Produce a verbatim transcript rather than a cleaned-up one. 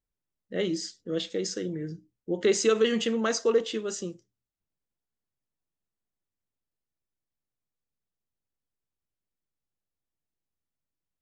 É isso. Eu acho que é isso aí mesmo. O O K C eu vejo um time mais coletivo, assim.